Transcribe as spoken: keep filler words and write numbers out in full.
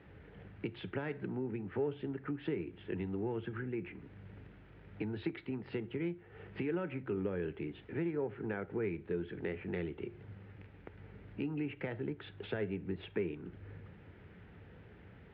It supplied the moving force in the Crusades and in the wars of religion. In the sixteenth century, theological loyalties very often outweighed those of nationality. English Catholics sided with Spain.